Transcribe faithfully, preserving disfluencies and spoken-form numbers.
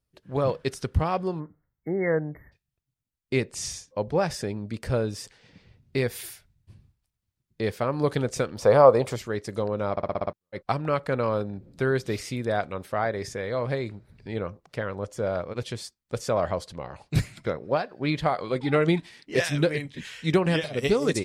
Well, it's the problem, and it's a blessing, because if if I'm looking at something and say, oh, the interest rates are going up, I'm not going to on Thursday see that and on Friday say, oh, hey, you know, Karen, let's uh, let's just let's sell our house tomorrow. Be like, what? What are you talking? Like, you know what I mean? Yeah, it's no, I mean, you don't have yeah, that ability.